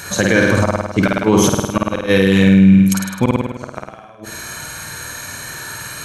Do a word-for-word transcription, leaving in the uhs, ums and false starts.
O sea que después practicar uso, ¿no? de,